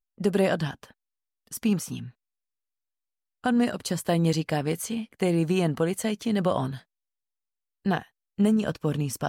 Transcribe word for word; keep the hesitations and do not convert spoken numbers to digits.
Dobrý odhad. Spím s ním. On mi občas tajně říká věci, které ví jen policajti nebo on. Ne, není odporný spát